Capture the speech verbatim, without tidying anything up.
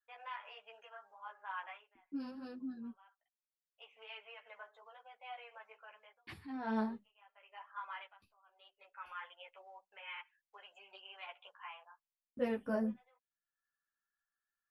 वरना ए जिनके पास बहुत ज़्यादा ही पैसे हुँ, हैं ना, हुँ, वो हुँ। माँ-बाप इसलिए भी अपने बच्चों को ना कहते हैं, "अरे मज़े करने दो।" हाँ। बोल के क्या करेगा, हमारे पास तो हमने इतने कमा लिए, तो वो उसमें पूरी ज़िंदगी बैठ के खाएगा। तो एक होता बिल्कुल। है ना जो